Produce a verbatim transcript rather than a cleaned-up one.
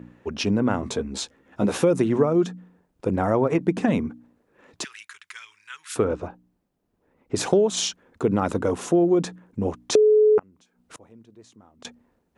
gorge in the mountains, and the further he rode, the narrower it became, till he could go no further. His horse could neither go forward nor turn for him to dismount,